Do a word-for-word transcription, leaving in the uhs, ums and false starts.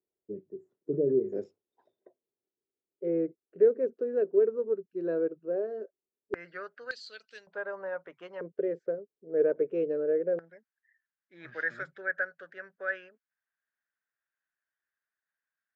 ¿Tú qué dices? Eh, creo que estoy de acuerdo porque la verdad, eh, yo tuve suerte de entrar a una pequeña empresa, no era pequeña, no era grande, y por eso Ujú. estuve tanto tiempo ahí.